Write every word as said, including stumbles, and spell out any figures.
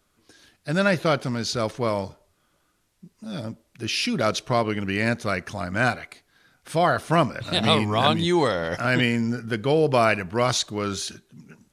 And then I thought to myself, well, uh, the shootout's probably going to be anticlimactic. Far from it. I mean, How wrong I mean, you were. I mean, the goal by DeBrusk was